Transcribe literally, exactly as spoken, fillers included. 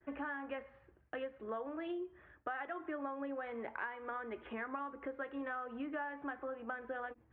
I kind of guess, I guess lonely, but I don't feel lonely when I'm on the camera because, like, you know, you guys, my fluffy buns, are like,